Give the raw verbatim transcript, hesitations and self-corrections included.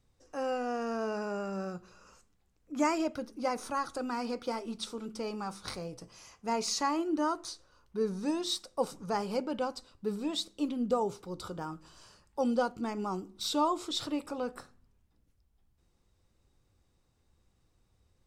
Uh, jij, hebt het, jij vraagt aan mij, heb jij iets voor een thema vergeten? Wij zijn dat bewust, of wij hebben dat bewust in een doofpot gedaan. Omdat mijn man zo verschrikkelijk